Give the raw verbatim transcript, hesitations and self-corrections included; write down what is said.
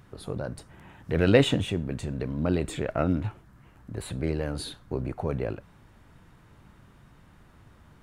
so that the relationship between the military and the civilians will be cordial.